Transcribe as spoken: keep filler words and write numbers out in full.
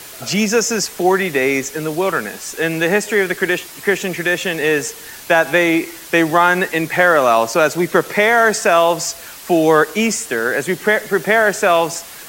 Jesus' forty days in the wilderness. And the history of the Christian tradition is that they, they run in parallel. So as we prepare ourselves for Easter, as we pre- prepare ourselves